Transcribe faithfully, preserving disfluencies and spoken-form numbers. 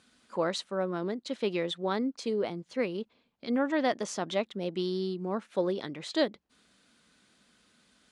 course for a moment to figures one, two, and three in order that the subject may be more fully understood.